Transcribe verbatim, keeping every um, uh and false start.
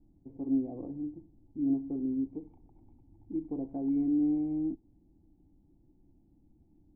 destornilladores, gente, y unos tornillitos. Y por acá viene